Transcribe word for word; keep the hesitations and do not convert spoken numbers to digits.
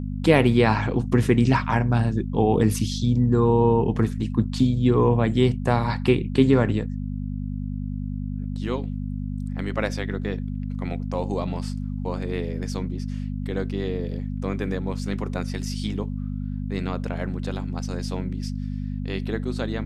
¿Qué harías? ¿O preferís las armas o el sigilo? ¿O preferís cuchillos, ballestas? ¿Qué, qué llevarías? Yo, a mi parecer, creo que como todos jugamos juegos de, de zombies, creo que todos entendemos la importancia del sigilo, de no atraer muchas las masas de zombies. Eh, creo que usaría